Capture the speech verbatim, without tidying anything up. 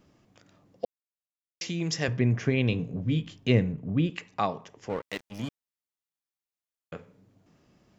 Teams have been training week in, week out for at least a year.